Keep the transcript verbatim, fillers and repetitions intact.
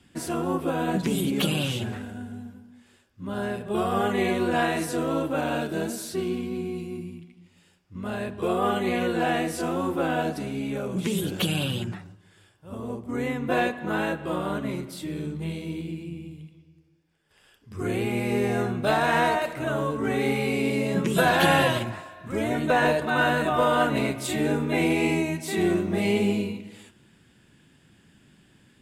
Over the ocean, my bonnie lies over the sea. My bonnie lies over the ocean. The game. Oh, bring back my bonnie to me. Bring back, oh, bring the back. Game. Bring back my bonnie to me, to me.